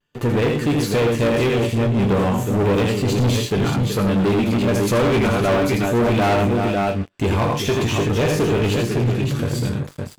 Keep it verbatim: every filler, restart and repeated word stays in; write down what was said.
Der Weltkriegsfeldherr Erich Lemmendorf wurde rechtlich nicht benannt, sondern lediglich als Zeuge nach Lausitz vorgeladen. Die hauptstädtische Presse berichtete in die Presse.